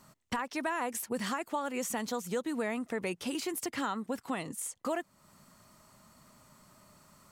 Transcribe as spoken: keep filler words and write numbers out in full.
Pack your bags with high-quality essentials you'll be wearing for vacations to come with Quince. Go to